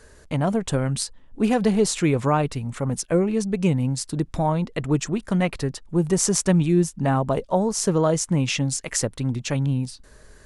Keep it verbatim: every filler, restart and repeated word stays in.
In other terms, we have the history of writing from its earliest beginnings to the point at which we connect it with the system used now by all civilized nations excepting the Chinese.